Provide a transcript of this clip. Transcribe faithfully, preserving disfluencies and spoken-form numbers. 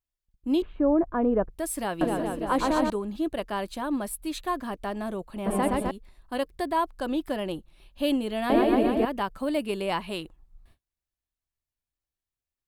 निःशोण आणि रक्तस्रावी अशा दोन्ही प्रकारच्या मस्तिष्काघातांना रोखण्यासाठी रक्तदाब कमी करणे हे निर्णायकरीत्या दाखवले गेले आहे.